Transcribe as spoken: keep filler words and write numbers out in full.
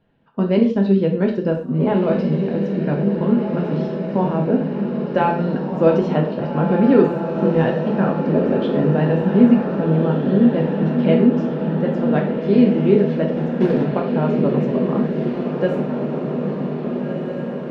Und wenn ich natürlich jetzt möchte, dass mehr Leute mich als Speaker buchen, was ich vorhabe, dann sollte ich halt vielleicht mal ein paar Videos von mir als Speaker auf die Website stellen, weil das Risiko von jemandem, der mich nicht kennt, der zwar sagt, okay, sie redet vielleicht ganz cool im Podcast oder was auch immer, das